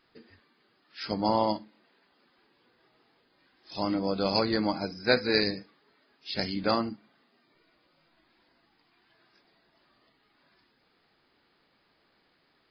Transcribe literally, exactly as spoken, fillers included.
شما خانواده های معزز شهیدان